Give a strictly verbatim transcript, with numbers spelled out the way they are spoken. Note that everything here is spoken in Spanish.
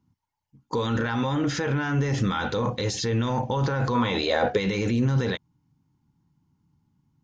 Con Ramón Fernández Mato estrenó otra comedia, Peregrino de la Infancia.